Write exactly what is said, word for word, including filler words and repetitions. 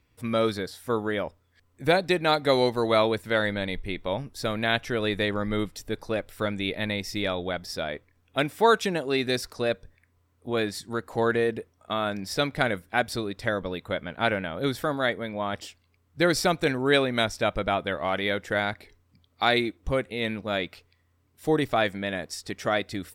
Moses, for real. That did not go over well with very many people, so naturally they removed the clip from the N A C L website. Unfortunately, this clip was recorded on some kind of absolutely terrible equipment. I don't know. It was from Right Wing Watch. There was something really messed up about their audio track. I put in like forty-five minutes to try to